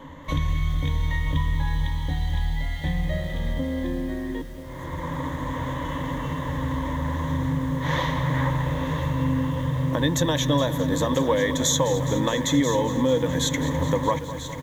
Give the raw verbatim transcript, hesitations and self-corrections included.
An international effort is underway to solve the ninety-year-old murder mystery of the Russians.